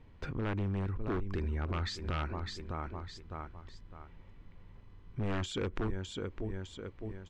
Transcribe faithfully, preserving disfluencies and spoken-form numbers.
Vladimir Putinia vastaan. vastaan, vastaan, vastaan. Myös, myös, myös, myös